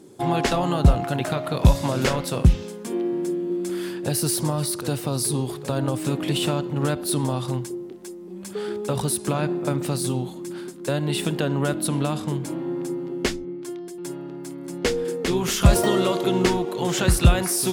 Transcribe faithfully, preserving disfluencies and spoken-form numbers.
Mal Downer, dann kann die Kacke auch mal lauter. Es ist Musk, der versucht, einen auf wirklich harten Rap zu machen. Doch es bleibt beim Versuch, denn ich find deinen Rap zum Lachen. Du schreist nur laut genug, um scheiß Lines zu